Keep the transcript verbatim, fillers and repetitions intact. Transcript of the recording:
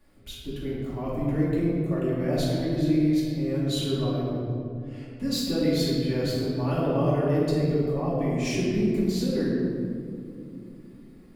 between coffee drinking, cardiovascular disease, and survival. This study suggests that mild to moderate intake of coffee should be considered.